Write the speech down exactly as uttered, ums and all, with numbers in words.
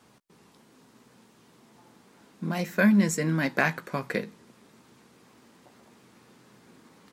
My phone is in my back pocket.